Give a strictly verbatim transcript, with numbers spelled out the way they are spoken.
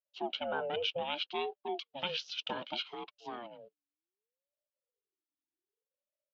zum Thema Menschenrechte und Rechtsstaatlichkeit sagen.